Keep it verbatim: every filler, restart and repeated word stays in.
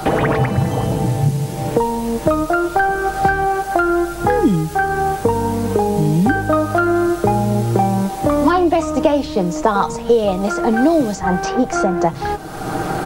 My investigation starts here in this enormous antique centre.